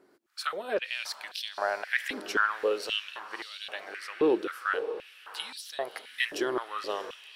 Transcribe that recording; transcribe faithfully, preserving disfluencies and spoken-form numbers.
So I wanted to ask you, Cameron, I think journalism and video editing is a little different. Do you think in journalism